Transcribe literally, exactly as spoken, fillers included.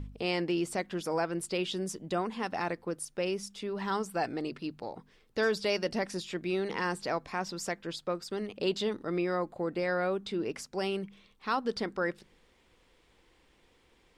And the sector's eleven stations don't have adequate space to house that many people. Thursday, the Texas Tribune asked El Paso sector spokesman Agent Ramiro Cordero to explain how the temporary